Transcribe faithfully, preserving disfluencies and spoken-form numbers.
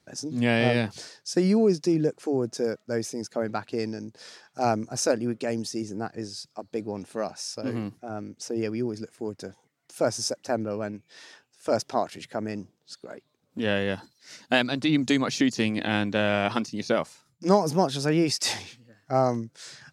Present. Yeah, um, yeah. So you always do look forward to those things coming back in, and um, I certainly with game season that is a big one for us. So, mm-hmm. um, so yeah, we always look forward to first of September when the first partridge come in. It's great. Yeah, yeah. Um, and do you do much shooting and uh, hunting yourself? Not as much as I used to. Um,